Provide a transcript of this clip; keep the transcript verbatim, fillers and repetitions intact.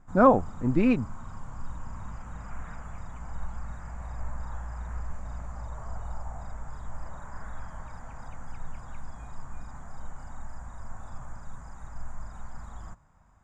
No, indeed.